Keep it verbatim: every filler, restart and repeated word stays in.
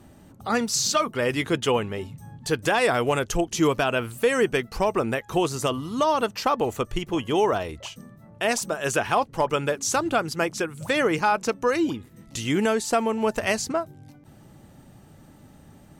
I'm so glad you could join me. Today I want to talk to you about a very big problem that causes a lot of trouble for people your age. Asthma is a health problem that sometimes makes it very hard to breathe. Do you know someone with asthma?